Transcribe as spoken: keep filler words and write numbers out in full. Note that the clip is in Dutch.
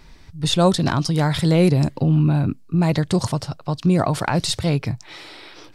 besloten een aantal jaar geleden om uh, mij daar toch wat, wat meer over uit te spreken.